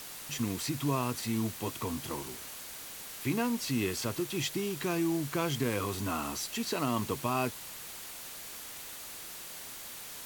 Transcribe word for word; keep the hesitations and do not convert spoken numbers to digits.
situáciu pod kontrolu. Financie sa totiž týkajú každého z nás, či sa nám to páči.